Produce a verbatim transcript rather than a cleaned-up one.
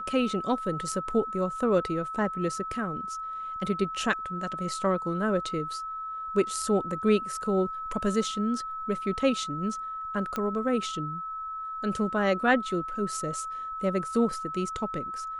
occasion often to support the authority of fabulous accounts and to detract from that of historical narratives, which sought the Greeks call propositions, refutations, and corroboration, until by a gradual process they have exhausted these topics